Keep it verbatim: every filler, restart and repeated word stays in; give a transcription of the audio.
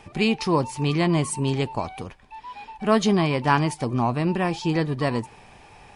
priču od Smiljane Smilje Kotur. Rođena je jedanaestog novembra hiljadu devetsto